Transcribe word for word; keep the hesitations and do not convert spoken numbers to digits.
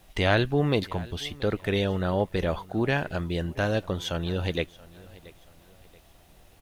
En este álbum el compositor crea una ópera oscura ambientada con sonidos electrónicos.